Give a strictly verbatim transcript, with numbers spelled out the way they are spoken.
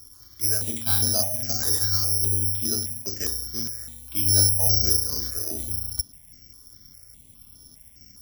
Die Vatikanvereine haben ihre Mitglieder zu Protesten gegen das Frauenrecht aufgerufen.